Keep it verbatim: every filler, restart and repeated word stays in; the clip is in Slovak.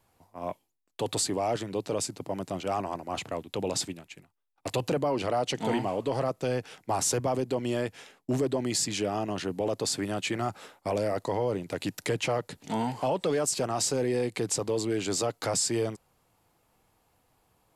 A toto si vážim, doteraz si to pamätám, že áno, áno, máš pravdu, to bola sviňačina. A to treba už hráča, ktorý má odohraté, má sebavedomie, uvedomí si, že áno, že bola to sviňačina, ale ako hovorím, taký tkečak. A o to viac ťa na série, keď sa dozvieš, že Zach Kassian